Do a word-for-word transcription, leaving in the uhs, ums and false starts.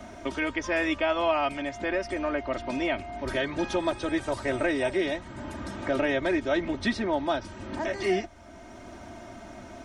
Yo creo que se ha dedicado a menesteres que no le correspondían. Porque hay muchos más chorizos que el rey aquí, ¿eh? Que el rey emérito, hay muchísimos más. Eh, y